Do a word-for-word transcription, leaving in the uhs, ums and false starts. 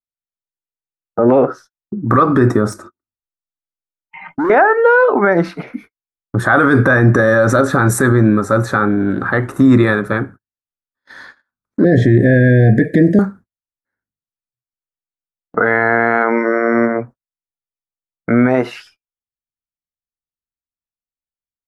خلاص. براد بيت يا اسطى. يلا ماشي. مش عارف، انت انت ما سألتش عن سيفن، ما سألتش عن حاجات كتير يعني، فاهم؟ ماشي. آه بيك انت. أم، ماشي.